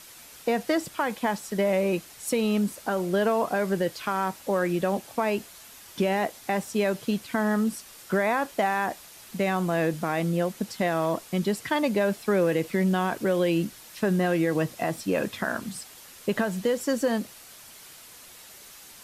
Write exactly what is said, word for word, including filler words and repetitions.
If this podcast today seems a little over the top or you don't quite get S E O key terms, grab that download by Neil Patel and just kind of go through it if you're not really familiar with S E O terms, because this isn't